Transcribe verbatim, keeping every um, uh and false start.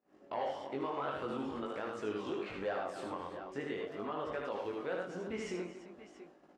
auch immer mal versuchen, das Ganze rückwärts zu machen. Seht ihr, wir machen das Ganze auch rückwärts, ist ein bisschen